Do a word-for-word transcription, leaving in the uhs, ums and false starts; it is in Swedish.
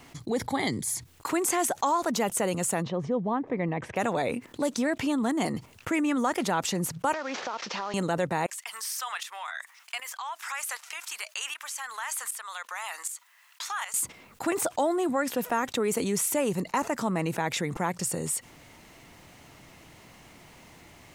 with Quince. Quince has all the jet-setting essentials you'll want for your next getaway, like European linen, premium luggage options, buttery soft Italian leather bags, and so much more. And is all priced at fifty to eighty percent less than similar brands. Plus, Quince only works with factories that use safe and ethical manufacturing practices.